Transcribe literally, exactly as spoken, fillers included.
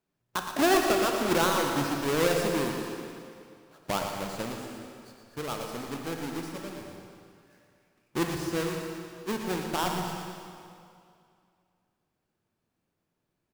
A conta natural de Gideão é assim mesmo. Pai, nós somos, sei lá, nós somos um povo desse tamanho. Eles são incontáveis.